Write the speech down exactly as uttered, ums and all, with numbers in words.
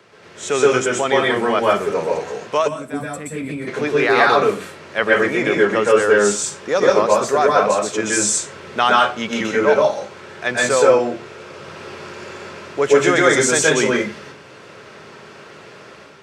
so that so there's, there's plenty, plenty of room left, left for the vocal. But, but without, without taking it completely out of everything either, because, because there's the other, the other bus, the dry bus, bus, which is not, not E Q'd, E Q'd at all. And, and so, so what, what you're doing, doing is essentially